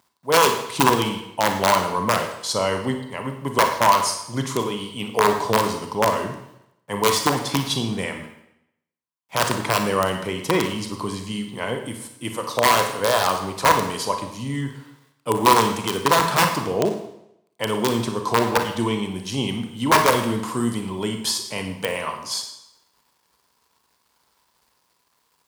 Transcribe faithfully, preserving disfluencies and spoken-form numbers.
we're purely online and remote. So we, you know, we've got clients literally in all corners of the globe, and we're still teaching them how to become their own P Ts, because if you, you know, if, if a client of ours, and we told them this, like if you are willing to get a bit uncomfortable and are willing to record what you're doing in the gym, you are going to improve in leaps and bounds.